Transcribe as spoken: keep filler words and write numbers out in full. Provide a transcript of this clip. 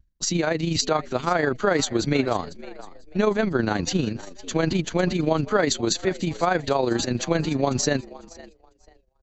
C I D stock. The higher price was made on November nineteenth, twenty twenty-one. Price was fifty-five dollars and twenty-one cents.